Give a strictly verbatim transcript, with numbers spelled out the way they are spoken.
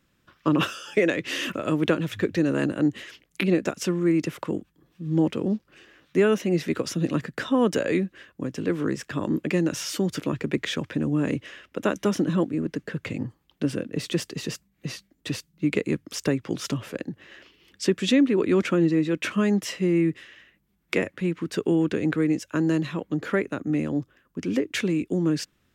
And, you know, uh, we don't have to cook dinner then. And, you know, that's a really difficult model. The other thing is if you've got something like Ocado, where deliveries come, again, that's sort of like a big shop in a way, but that doesn't help you with the cooking, does it? It's just, it's just, it's just, you get your staple stuff in. So presumably what you're trying to do is you're trying to get people to order ingredients and then help them create that meal with literally almost